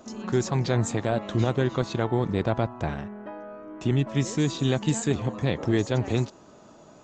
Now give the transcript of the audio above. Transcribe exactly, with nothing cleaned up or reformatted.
그 성장세가 둔화될 것이라고 내다봤다. 디미트리스 실라키스 협회 부회장 벤